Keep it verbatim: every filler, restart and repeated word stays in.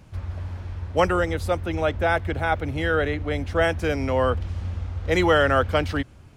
Wondering if something like that could happen here at eight Wing Trenton or anywhere in our country.